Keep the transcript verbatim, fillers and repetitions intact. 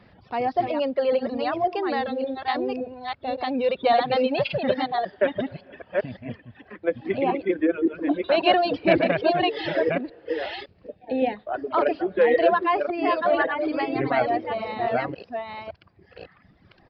Pak Yosen ingin keliling dunia mungkin bareng kami ke Kang Jurik jalanan ini ini kan mikir-mikir iya oke terima kasih terima kasih banyak Pak Yosen.